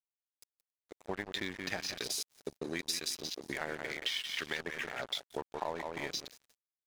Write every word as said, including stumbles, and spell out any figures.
According to Tacitus, the belief systems of the Iron Age, Germanic tribes were polytheistic.